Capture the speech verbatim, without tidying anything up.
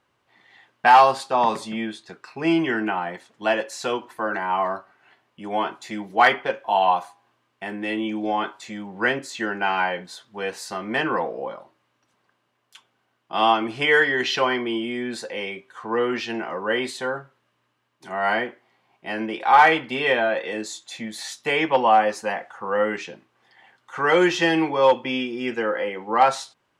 Ballistol is used to clean your knife, let it soak for an hour. You want to wipe it off, and then you want to rinse your knives with some mineral oil. Um, here you're showing me use a corrosion eraser, alright, and the idea is to stabilize that corrosion. Corrosion will be either a rust